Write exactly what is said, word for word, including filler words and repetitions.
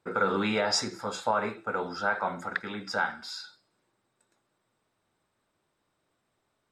Per produir àcid fosfòric per a usar com fertilitzants.